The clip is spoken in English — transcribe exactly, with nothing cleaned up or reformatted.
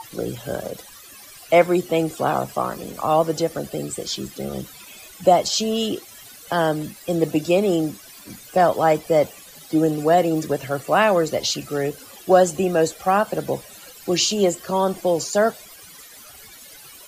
livelihood. Everything flower farming, all the different things that she's doing. That she, um, in the beginning, felt like that doing weddings with her flowers that she grew was the most profitable. Well, she has gone full circle.